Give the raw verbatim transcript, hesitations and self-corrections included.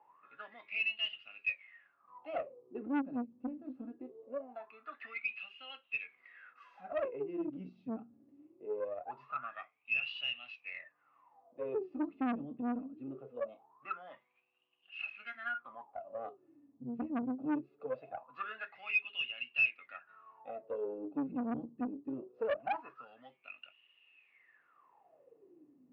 だけど、もう定年退職されて、で、でもなんかね、定年退職されてるんだけど、教育に携わってる、すごいエネルギッシュな、えー、おじさまがいらっしゃいまして、ですごく興味を持ってみたの、自分の活動に。でも、さすがだなと思ったのは、全部効率化してきた。自分がこういうことをやりたいとか、えっと、こういうふうに思ってるっていうの、それはなぜそう思ったのか。